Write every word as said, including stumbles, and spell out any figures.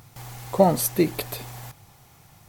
Konstigt.